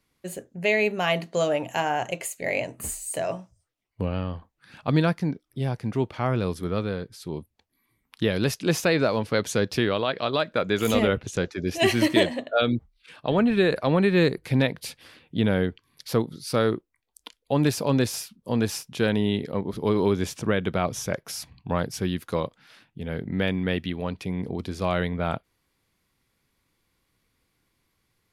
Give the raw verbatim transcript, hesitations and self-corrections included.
It's a very mind-blowing uh, experience. So, wow. I mean, I can, yeah, I can draw parallels with other sort of, yeah, let's let's save that one for episode two. I like I like that there's another episode to this. This is good. um, I wanted to I wanted to connect, you know, so so on this on this on this journey or, or, or this thread about sex, right? So you've got, you know, men maybe wanting or desiring that